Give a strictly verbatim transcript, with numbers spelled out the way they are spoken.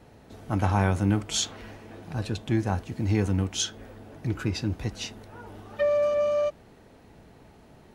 And the higher the notes. I'll just do that. You can hear the notes increase in pitch.